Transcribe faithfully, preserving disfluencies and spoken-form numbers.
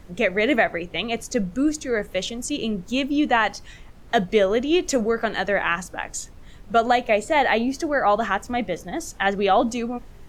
get rid of everything. It's to boost your efficiency and give you that ability to work on other aspects. But like I said, I used to wear all the hats in my business, as we all do.